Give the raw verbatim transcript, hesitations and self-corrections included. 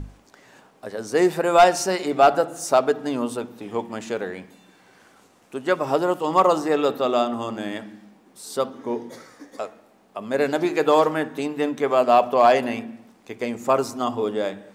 अच्छा, ज़ईफ़ रिवायत से इबादत साबित नहीं हो सकती हुक्म शरई। तो जब हज़रत उमर रज़ी अल्लाह तआला अन्हु ने सबको, अब मेरे नबी के दौर में तीन दिन के बाद आप तो आए नहीं कि कहीं फ़र्ज़ ना हो जाए,